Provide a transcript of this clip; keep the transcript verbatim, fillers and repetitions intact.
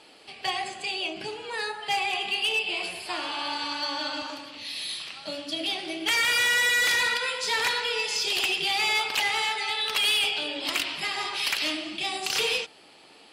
빠지지 않고만 빼기겠어. 온종일 내 마음이 시계